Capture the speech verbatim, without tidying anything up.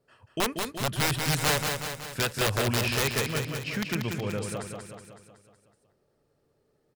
Und, und natürlich dieser fette Holy Shaker. Ich möchte mal tüteln, bevor er das sagt.